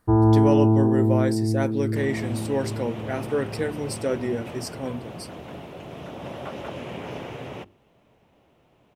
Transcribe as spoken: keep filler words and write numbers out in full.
The developer revised his application source code after a careful study of its contents.